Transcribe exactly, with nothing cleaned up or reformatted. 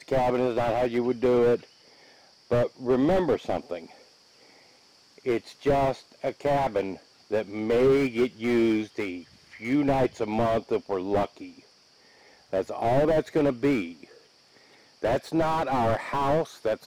cabin is not how you would do it. But remember something. It's just a cabin that may get used a few nights a month if we're lucky. That's all that's going to be. That's not our house. That's